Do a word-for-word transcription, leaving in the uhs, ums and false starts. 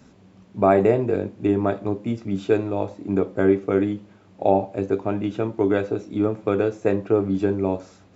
by then the they might notice vision loss in the periphery or as the condition progresses even further central vision loss